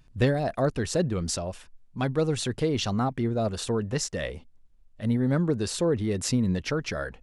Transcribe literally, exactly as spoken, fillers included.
Thereat Arthur said to himself, "My brother Sir Kay shall not be without a sword this day." And he remembered the sword he had seen in the churchyard.